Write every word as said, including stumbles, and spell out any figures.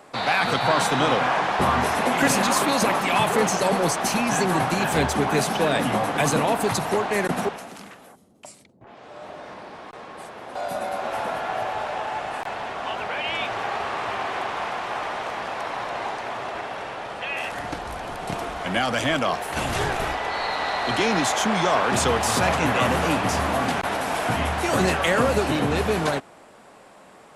Back across the middle. Chris, it just feels like the offense is almost teasing the defense with this play. As an offensive coordinator... And now the handoff. The gain is two yards, so it's second and eight. You know, in the era that we live in right now,